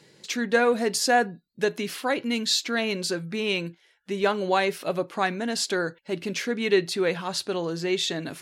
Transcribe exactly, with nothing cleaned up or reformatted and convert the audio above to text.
Trudeau had said that the frightening strains of being the young wife of a prime minister had contributed to a hospitalization of